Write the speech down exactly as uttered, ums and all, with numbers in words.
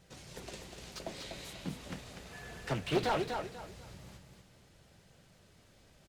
Computer.